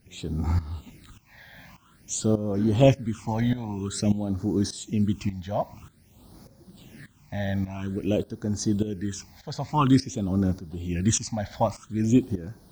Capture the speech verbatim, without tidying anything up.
So you have before you someone who is in between job, and I would like to consider this. First of all, this is an honor to be here. This is my fourth visit here.